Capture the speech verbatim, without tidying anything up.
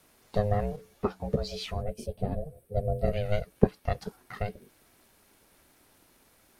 De même, par composition lexicale, des mots dérivés peuvent être créés.